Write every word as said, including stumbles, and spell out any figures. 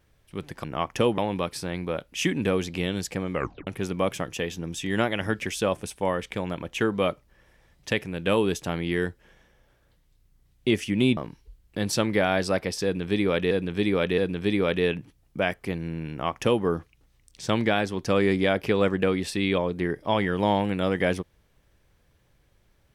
with the October killing bucks thing, but shooting does again is coming back because the bucks aren't chasing them. So you're not going to hurt yourself as far as killing that mature buck, taking the doe this time of year if you need them. And some guys, like I said in the video I did, in the video I did, in the video I did back in October, some guys will tell you, yeah, kill every doe you see all year, all year long, and other guys will